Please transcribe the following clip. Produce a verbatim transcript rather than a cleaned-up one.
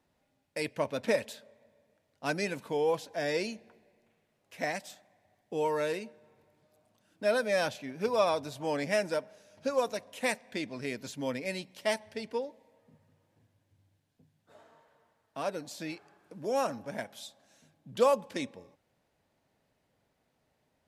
a proper pet. I mean, of course, a cat or a... Now, let me ask you, who are this morning, hands up, who are the cat people here this morning? Any cat people? I don't see one, perhaps. Dog people?